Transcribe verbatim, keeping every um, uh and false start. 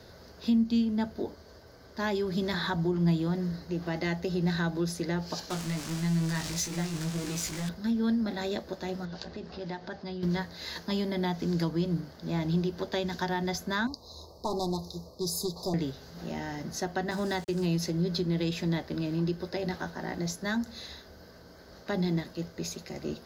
hindi na po tayo hinahabol ngayon, di ba? Dati hinahabol sila pag nangangali sila, hinuhuli sila. Ngayon malaya po tayo mga kapatid, kaya dapat ngayon na ngayon na natin gawin. Yan, hindi po tayo nakaranas ng pananakit physically. Yan, sa panahon natin ngayon, sa new generation natin ngayon, hindi po tayo nakakaranas ng pananakit physically.